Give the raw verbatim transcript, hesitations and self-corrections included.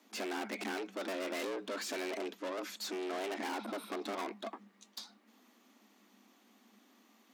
International bekannt wurde Revell durch seinen Entwurf zum neuen Rathaus von Toronto.